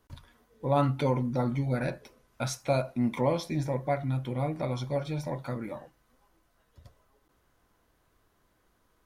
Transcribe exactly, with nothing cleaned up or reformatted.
L'entorn del llogaret està inclòs dins del Parc Natural de les Gorges del Cabriol.